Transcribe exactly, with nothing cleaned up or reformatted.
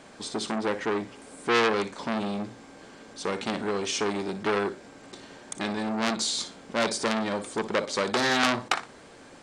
This one's actually fairly clean, so I can't really show you the dirt. And then once that's done, you'll flip it upside down,